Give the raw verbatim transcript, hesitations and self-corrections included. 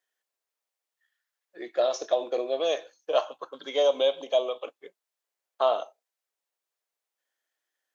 कहाँ से काउंट करूंगा मैं? आपको अफ्रीका का मैप निकालना पड़ेगा। हाँ